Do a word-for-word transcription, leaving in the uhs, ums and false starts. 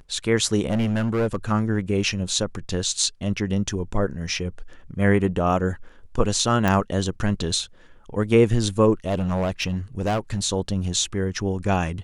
Scarcely any member of a congregation of separatists entered into a partnership, married a daughter, put a son out as apprentice, or gave his vote at an election without consulting his spiritual guide,